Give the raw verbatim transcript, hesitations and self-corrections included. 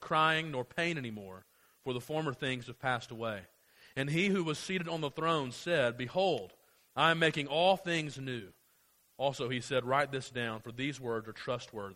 crying nor pain anymore, for the former things have passed away. And he who was seated on the throne said, Behold, I am making all things new. Also he said, Write this down, for these words are trustworthy